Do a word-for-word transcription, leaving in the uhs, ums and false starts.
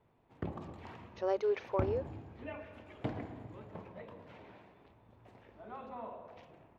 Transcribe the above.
Shall I do it for you?